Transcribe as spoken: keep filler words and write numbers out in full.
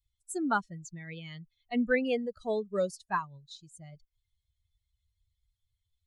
"Some muffins, Marianne, and bring in the cold roast fowl," she said.